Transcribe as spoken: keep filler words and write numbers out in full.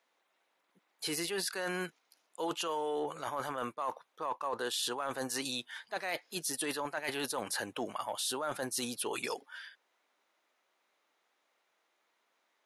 其实就是跟欧洲，然后他们报报告的十万分之一，大概一直追踪，大概就是这种程度嘛，十万分之一左右。